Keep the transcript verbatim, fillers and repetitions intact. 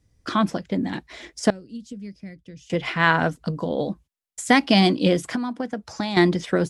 conflict in that. So each of your characters should have a goal. Second is come up with a plan to throw